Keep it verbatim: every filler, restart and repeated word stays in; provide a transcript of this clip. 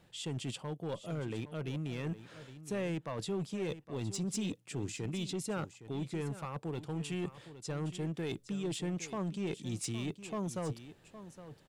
甚至超过二零二零年。在保就业、稳经济主旋律之下，国务院发布了通知，将针对毕业生创业以及创造